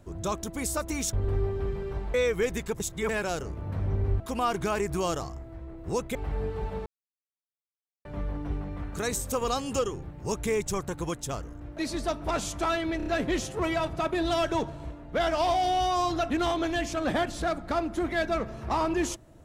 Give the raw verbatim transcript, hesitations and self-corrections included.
Doctor P Satish ఏ వేదిక చేరారు కుమార్ గారి ద్వారా ఒకే క్రైస్తవులందరూ ఒకే చోటకు వచ్చారు. This is the first time in the history of Tamil Nadu where all the denominational heads have come together on this